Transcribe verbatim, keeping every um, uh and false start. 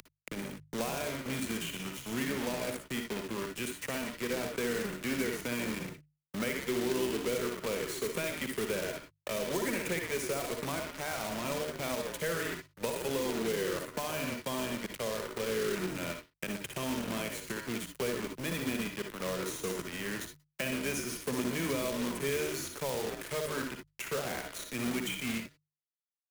live musicians, real live people who are just trying to get out there and do their thing and make the world a better place. So thank you for that. Uh, we're going to take this out with my pal, my old pal Terry Buffalo Ware, a fine, fine guitar player and, uh, and tone meister who's played with many, many different artists over the years. And this is from a new album of his called Covered Tracks, in which he